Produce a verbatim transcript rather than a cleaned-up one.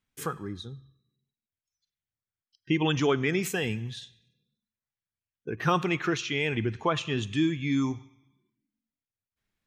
different reason. People enjoy many things that accompany Christianity, but the question is, do you